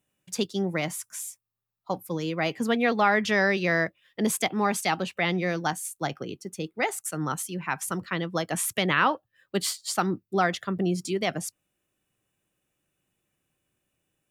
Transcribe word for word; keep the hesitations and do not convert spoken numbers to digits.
taking risks, hopefully, right? Because when you're larger, you're in a st- more established brand, you're less likely to take risks unless you have some kind of like a spin out, which some large companies do. They have a